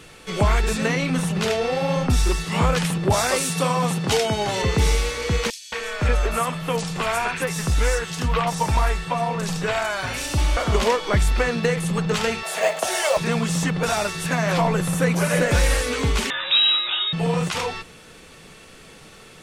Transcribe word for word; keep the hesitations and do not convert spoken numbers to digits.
Why the name is warm, the product's white, a star's born. And I'm so fly, take this parachute off, I might fall and die. Got to work like spandex with the latex. Then we ship it out of town, call it safe sex. Boys go